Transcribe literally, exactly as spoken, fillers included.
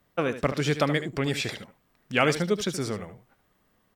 protože tam je úplně všechno. Dělali jsme to před sezónou.